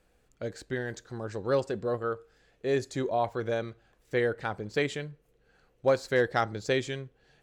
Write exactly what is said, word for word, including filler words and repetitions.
experienced commercial real estate broker is to offer them fair compensation. What's fair compensation?